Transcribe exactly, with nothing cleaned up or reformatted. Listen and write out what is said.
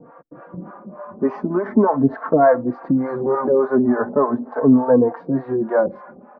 The solution I've described is to use Windows as your host and Linux as your guest.